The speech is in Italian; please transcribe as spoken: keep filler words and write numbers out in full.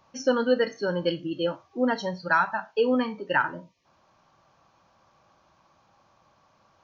Esistono due versioni del video, una censurata e una integrale.